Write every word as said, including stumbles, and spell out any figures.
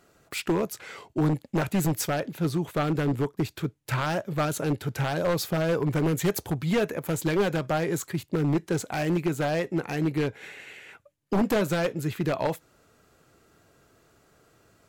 Absturz. Und nach diesem zweiten Versuch waren dann wirklich total, war es ein Totalausfall. Und wenn man es jetzt probiert, etwas länger dabei ist, kriegt man mit, dass einige Seiten, einige Unterseiten sich wieder auf